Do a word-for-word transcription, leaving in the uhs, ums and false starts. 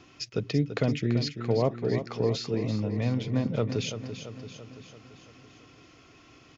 The two countries cooperate closely in the management of the